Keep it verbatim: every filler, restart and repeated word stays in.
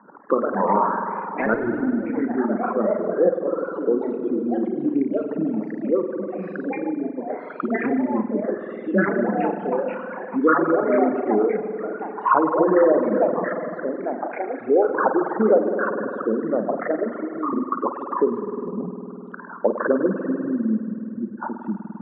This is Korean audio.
And 잘 살려야 한다. 뭐 받을 생각이 같을 수 있나? 어떻게 하면 주인이 그렇게 어떻게 하면 주인이 할 수 있나?